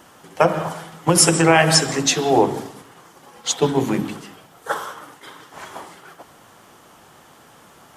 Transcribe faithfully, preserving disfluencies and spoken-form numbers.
Так? Мы собираемся для чего? Чтобы выпить.